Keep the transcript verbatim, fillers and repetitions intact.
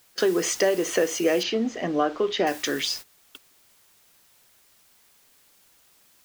with state associations and local chapters.